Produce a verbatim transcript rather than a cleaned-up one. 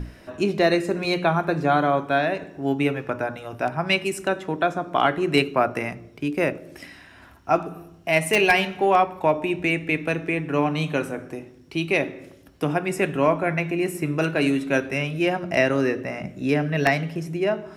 इस डायरेक्शन में ये कहाँ तक जा रहा होता है वो भी हमें पता नहीं होता। हम एक इसका छोटा सा पार्ट ही देख पाते हैं, ठीक है। अब ऐसे लाइन को आप कॉपी पे पेपर पे ड्रॉ नहीं कर सकते, ठीक है। तो हम इसे ड्रॉ करने के लिए सिंबल का यूज करते हैं। ये हम एरो देते हैं, ये हमने लाइन खींच दिया